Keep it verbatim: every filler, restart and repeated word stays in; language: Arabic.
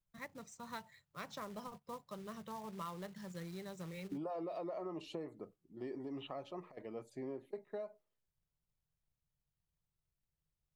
الأمهات نفسها ما عادش عندها الطاقة إنها تقعد مع أولادها زينا زمان. لا لا لا، انا مش شايف ده، ليه؟ ليه؟ مش عشان حاجه، بس هي الفكره